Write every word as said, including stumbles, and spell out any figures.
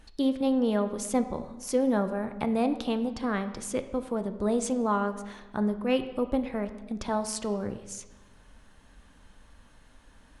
Evening meal was simple, soon over, and then came the time to sit before the blazing logs on the great open hearth and tell stories.